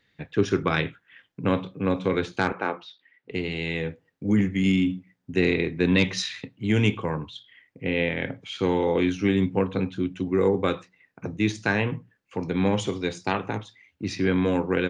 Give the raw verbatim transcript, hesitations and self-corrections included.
to survive. Not not all startups uh, will be the the next unicorns. Uh, so it's really important to to grow, but at this time, for the most of the startups, it's even more relevant